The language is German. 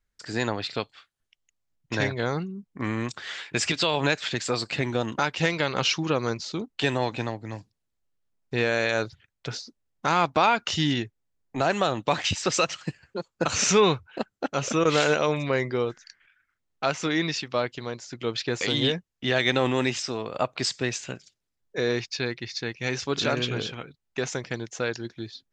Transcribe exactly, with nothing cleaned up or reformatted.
gesehen, aber ich glaube, nee. Kengan? Mhm. Es gibt's auch auf Netflix, also Kengan. Ah, Kengan Ashura meinst du? Genau, genau, genau. Ja, ja, das. Ah, Baki. Nein, Mann, Baki ist was anderes. Ach so. Ach so, nein, oh mein Gott. Ach so, ähnlich wie Baki meinst du, glaube ich, gestern, Ey, gell? Ja, genau, nur nicht so abgespaced halt. Äh, ich check, ich check. Ja, das wollte ich ansprechen. Äh, Gestern keine Zeit, wirklich.